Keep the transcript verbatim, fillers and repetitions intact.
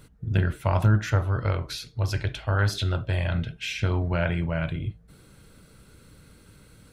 Their father, Trevor Oakes, was a guitarist in the band Sho Waddy Waddy.